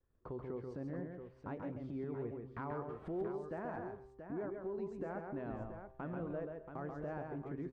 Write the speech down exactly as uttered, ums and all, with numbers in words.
Cultural Center. I am here with our full staff. We are fully staffed now. I'm going to let our staff introduce